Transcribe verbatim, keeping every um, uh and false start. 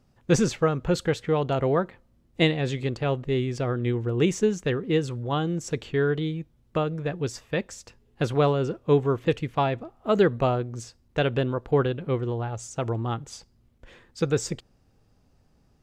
This is from PostgreSQL dot org. And as you can tell, these are new releases. There is one security bug that was fixed, as well as over fifty-five other bugs that have been reported over the last several months. So the sec